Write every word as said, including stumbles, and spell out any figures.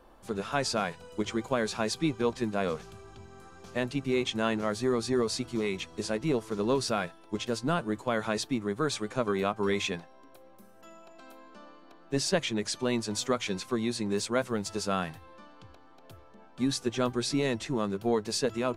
For the high side, which requires high-speed built-in diode. N T P H nine R zero zero C Q H is ideal for the low side, which does not require high-speed reverse recovery operation. This section explains instructions for using this reference design. Use the jumper C N two on the board to set the output